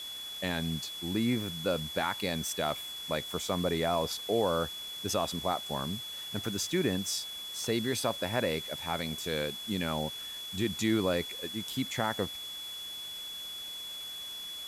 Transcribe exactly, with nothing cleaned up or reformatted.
and leave the back end stuff like for somebody else or this awesome platform. And for the students, save yourself the headache of having to, you know, do, do like you keep track of